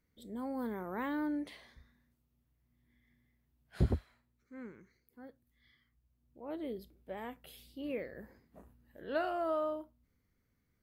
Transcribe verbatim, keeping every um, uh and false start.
There's no one around. Hmm. What? What is back here? Hello?